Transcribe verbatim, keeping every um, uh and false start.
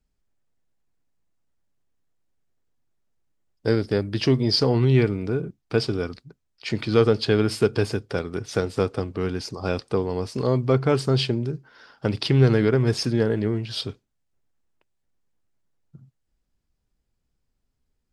Evet, yani birçok insan onun yerinde pes ederdi. Çünkü zaten çevresi de pes et derdi. Sen zaten böylesin, hayatta olamazsın. Ama bir bakarsan şimdi hani kimlerine göre Messi dünyanın en iyi oyuncusu.